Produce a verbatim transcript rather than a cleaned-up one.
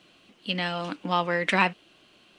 you know, while we're driving.